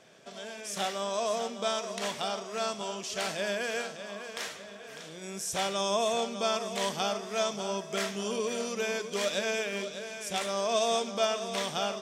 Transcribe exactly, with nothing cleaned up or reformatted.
سلام بر محرم و شه، سلام بر محرم و به نور دعا، سلام بر محرم